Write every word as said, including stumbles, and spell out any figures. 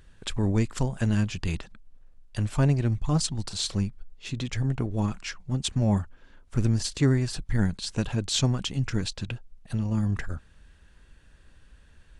were wakeful and agitated, and finding it impossible to sleep, she determined to watch once more for the mysterious appearance that had so much interested and alarmed her.